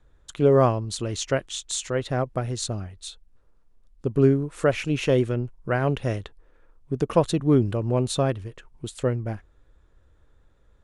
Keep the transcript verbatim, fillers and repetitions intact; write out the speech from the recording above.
muscular arms lay stretched straight out by his sides. The blue, freshly shaven, round head, with the clotted wound on one side of it, was thrown back.